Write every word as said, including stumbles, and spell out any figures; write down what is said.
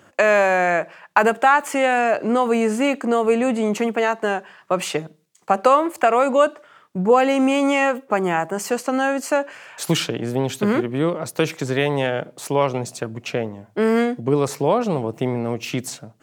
Э, адаптация, новый язык, новые люди, ничего не понятно вообще. Потом второй год более-менее понятно все становится. Слушай, извини, что mm-hmm. перебью, а с точки зрения сложности обучения, mm-hmm. было сложно вот именно учиться?